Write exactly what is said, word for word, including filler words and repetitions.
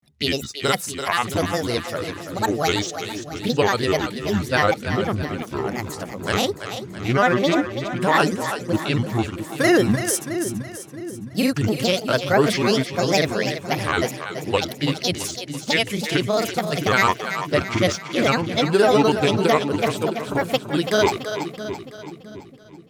It is absolutely true. One way, people are going to use that and stuff away. You know what I mean? Guys, with improved foods, you can get a grocery delivery that has, like, it's pantry table and stuff like that, that just, you know, and little things that are just perfectly good.